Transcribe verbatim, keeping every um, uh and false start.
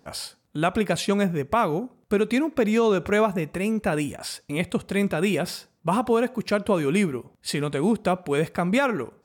La aplicación es de pago, pero tiene un periodo de pruebas de treinta días. En estos treinta días vas a poder escuchar tu audiolibro. Si no te gusta, puedes cambiarlo.